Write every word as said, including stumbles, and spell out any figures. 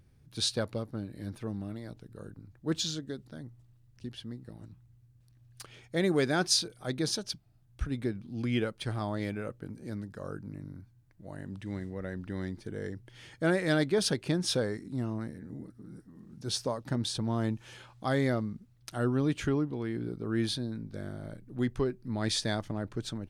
to step up and, and throw money at the garden, which is a good thing. Keeps me going. Anyway, that's I guess that's a pretty good lead up to how I ended up in, in the garden and why I'm doing what I'm doing today. And I, and I guess I can say, you know, this thought comes to mind. I um I really truly believe that the reason that we put, my staff and I put so much